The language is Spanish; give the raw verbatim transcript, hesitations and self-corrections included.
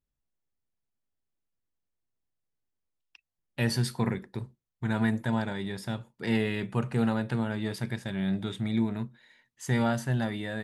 Eso es correcto. Una mente maravillosa, eh, porque una mente maravillosa que salió en el dos mil uno se basa en la vida